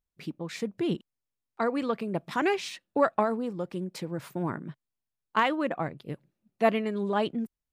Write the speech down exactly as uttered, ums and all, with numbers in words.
people should be. Are we looking to punish or are we looking to reform? I would argue that an enlightened